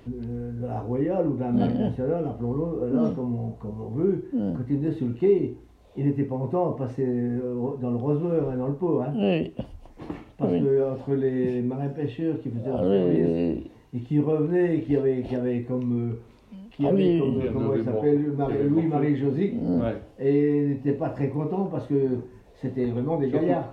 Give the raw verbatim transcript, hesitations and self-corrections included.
de la Royale ou de la Marine nationale, appelons-le là mmh. comme, on, comme on veut, mmh. quand il venait sur le quai, il n'était pas content à passer dans le Rosemeur et dans le Pau. Hein. Oui. Parce oui. que entre les marins-pêcheurs qui faisaient ah, oui, oui. et qui revenaient, et qui avaient, qui avaient comme... qui avait oui, comme, comment il s'appelle, Louis-Marie Josic, ouais. et n'était pas très content parce que c'était vraiment des gaillards.